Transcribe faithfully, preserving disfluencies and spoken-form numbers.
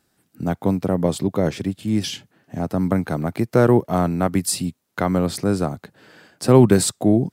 Na kontrabas Lukáš Rytíř, já tam brnkám na kytaru a na bicí Kamil Slezák. Celou desku